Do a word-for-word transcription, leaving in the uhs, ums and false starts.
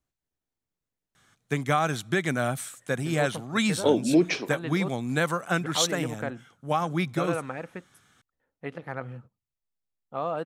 then God is big enough that he has reasons oh, that we will never understand why we go.